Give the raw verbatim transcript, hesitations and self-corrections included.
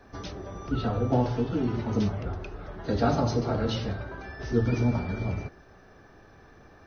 一下我把我偷偷的一个房子卖了，再加上收他的钱，十分钟大的房子。